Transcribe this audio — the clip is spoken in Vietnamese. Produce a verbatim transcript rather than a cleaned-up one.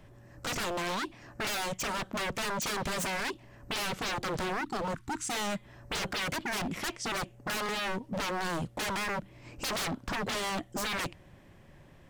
Có thể nói là trường hợp đầu tiên trên thế giới là phủ tổng thống của một quốc gia mở cửa tiếp nhận khách du lịch bao nhiêu về nghỉ qua năm, hy vọng thông qua du lịch.